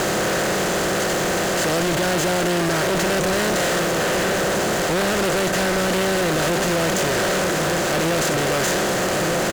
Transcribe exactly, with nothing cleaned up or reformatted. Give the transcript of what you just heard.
For all you guys out in uh, internet land, we're having a great time out here, and I hope you are too. Adios, amigos.